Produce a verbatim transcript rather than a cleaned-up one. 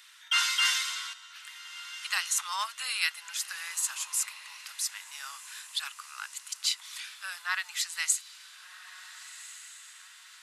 I dalje smo ovde, jedino što je sa šolskim pultom smenio Žarko Vladetić. Narednih šezdeset